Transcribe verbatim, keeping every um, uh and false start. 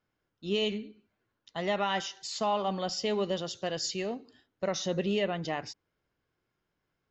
I ell, allà baix sol amb la seua desesperació, però sabria venjar-se.